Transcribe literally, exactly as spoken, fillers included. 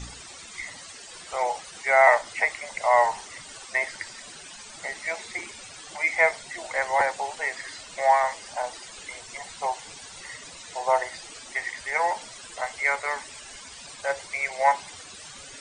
So we are checking our disks. As you see, we have two available disks. One has been installed Solaris Disk Zero, and the other that we want